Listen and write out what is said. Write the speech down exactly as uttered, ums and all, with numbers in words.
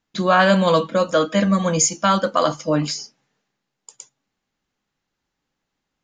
Situada molt a prop del terme municipal de Palafolls.